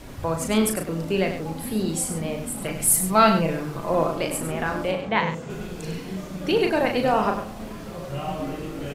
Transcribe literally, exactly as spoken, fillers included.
På svenska punkt tille punkt fi snedstreck svangrum och läsa mer om det där. Tidigare idag har